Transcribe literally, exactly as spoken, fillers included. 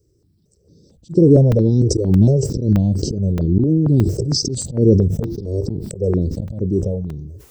Ci troviamo davanti a un'altra macchia nella lunga e triste storia del peccato e della caparbietà umana.